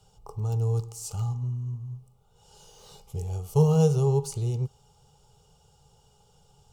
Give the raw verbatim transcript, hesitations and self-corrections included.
Kummer nur zusammen, wer wohl so ob's Leben